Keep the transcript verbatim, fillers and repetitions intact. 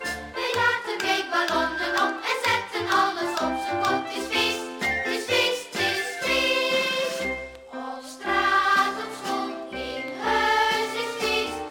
We laten weekballonnen op en zetten alles op z'n kop. Het is feest, het is feest, het is feest. Op straat, op school, in huis is feest.